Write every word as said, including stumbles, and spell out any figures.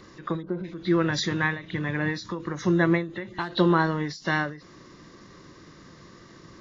El Comité Ejecutivo Nacional, a quien agradezco profundamente, ha tomado esta decisión.